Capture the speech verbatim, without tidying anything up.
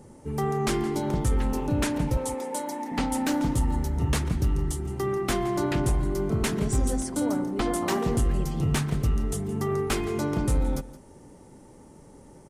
This is a Score Weaver audio preview.